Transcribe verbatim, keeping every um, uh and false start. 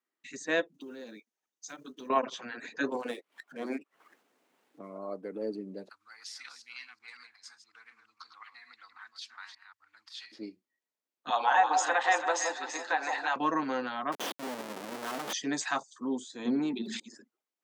حساب دولاري، حساب بالدولار عشان هنحتاجه هناك، فاهمني؟ اه ده لازم ده. طب ما السي اي بي هنا بيعمل حساب دولاري، ممكن نروح نعمل لو محدش معانا، ولا انت شايف ايه؟ اه معاك، بس انا خايف بس في الفكره ان احنا بره ما نعرفش ما نعرفش نسحب فلوس، فاهمني؟ بالفيزا.